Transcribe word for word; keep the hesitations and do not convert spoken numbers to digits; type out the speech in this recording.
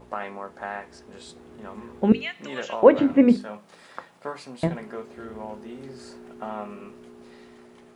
buying more packs and just, you know, need it all around. So first I'm just going to go through all these. Um,